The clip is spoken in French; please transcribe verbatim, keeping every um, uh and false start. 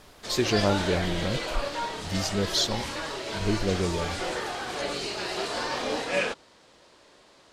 C'est Gérald Verninac, dix-neuf cents, rue de la Gaillarde.